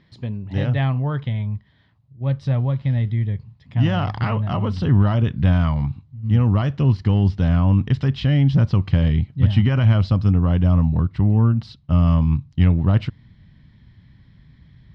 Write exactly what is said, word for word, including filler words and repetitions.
It's been head yeah. down working. What's uh, what can they do to, to kind yeah, of yeah? Like I, I would say write it down. Mm-hmm. You know, write those goals down. If they change, that's okay. Yeah. But you got to have something to write down and work towards. Um, you know, write your